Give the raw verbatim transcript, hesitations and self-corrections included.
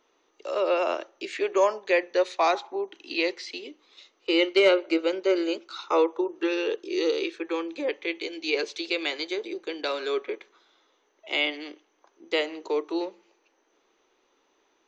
uh, if you don't get the fastboot E X E, here they have given the link how to do, uh, if you don't get it in the S D K manager, you can download it and then go to